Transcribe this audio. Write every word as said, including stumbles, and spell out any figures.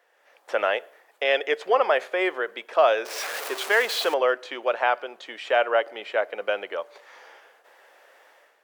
tonight. And it's one of my favorite because it's very similar to what happened to Shadrach, Meshach, and Abednego.